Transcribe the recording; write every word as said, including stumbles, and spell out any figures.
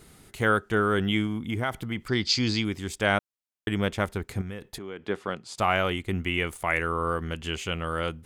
character, and you, you have to be pretty choosy with your stats. You pretty much have to commit to a different style. You can be a fighter or a magician or a